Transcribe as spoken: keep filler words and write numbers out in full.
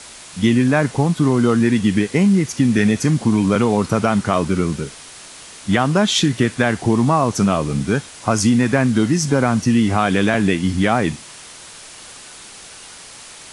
Gelirler kontrolörleri gibi en yetkin denetim kurulları ortadan kaldırıldı. Yandaş şirketler koruma altına alındı, hazineden döviz garantili ihalelerle ihya edildi.